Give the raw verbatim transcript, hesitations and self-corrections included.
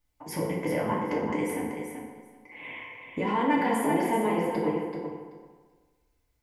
suunnitteli oman tunteensa. Ja Hannan kanssa oli sama juttu.